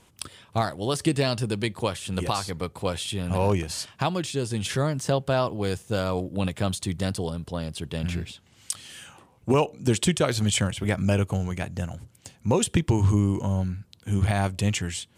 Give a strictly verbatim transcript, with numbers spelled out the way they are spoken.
All right, well, let's get down to the big question, the yes. pocketbook question. Oh, yes. How much does insurance help out with uh, when it comes to dental implants or dentures? Mm-hmm. Well, there's two types of insurance. We got medical and we got dental. Most people who um, who have dentures